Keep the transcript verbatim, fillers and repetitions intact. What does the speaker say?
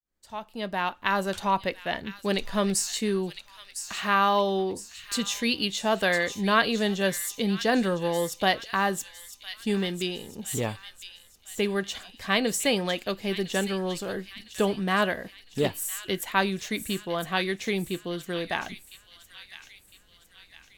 talking about as a topic then when it comes to how to treat each other, not even just in gender roles, but as human beings. Yeah. They were ch- kind of saying like, okay, the gender roles are don't matter. Yeah. It's, it's how you treat people, and how you're treating people is really bad.